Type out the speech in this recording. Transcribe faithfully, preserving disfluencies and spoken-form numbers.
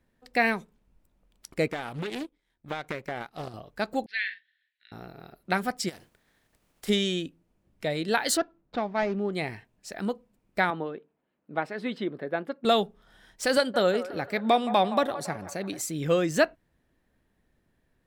cao, kể cả ở Mỹ và kể cả ở các quốc gia uh, đang phát triển, thì cái lãi suất cho vay mua nhà sẽ mức cao mới và sẽ duy trì một thời gian rất lâu, sẽ dẫn tới là cái bong bóng bất động sản sẽ bị xì hơi rất